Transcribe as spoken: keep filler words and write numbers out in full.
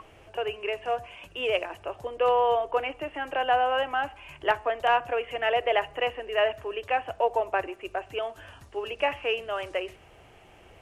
de ingresos y de gastos. Junto con este se han trasladado además las cuentas provisionales de las tres entidades públicas o con participación pública, G I noventa y seis